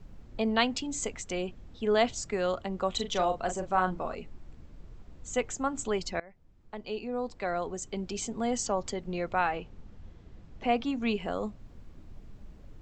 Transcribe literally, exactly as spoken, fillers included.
In nineteen sixty, he left school and got a job as a van boy. Six months later, an eight-year-old girl was indecently assaulted nearby. Peggy Rehill,